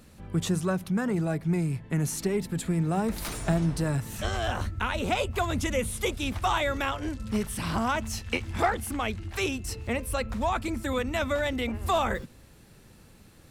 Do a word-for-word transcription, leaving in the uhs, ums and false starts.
which has left many like me in a state between life and death. Ugh, I hate going to this stinky fire mountain. It's hot, it hurts my feet, and it's like walking through a never-ending fart.